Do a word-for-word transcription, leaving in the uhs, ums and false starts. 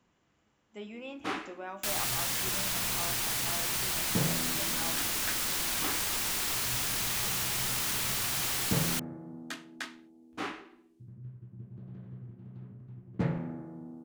The union has the welfare of our students as our top priority and will extend our